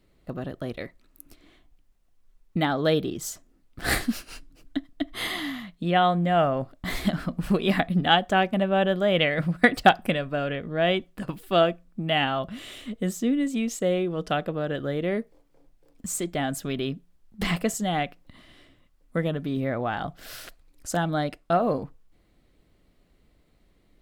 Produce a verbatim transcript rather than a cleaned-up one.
about it later. Now, ladies, y'all know we are not talking about it later. We're talking about it right the fuck now. As soon as you say we'll talk about it later, sit down, sweetie. Pack a snack. We're going to be here a while. So I'm like, oh,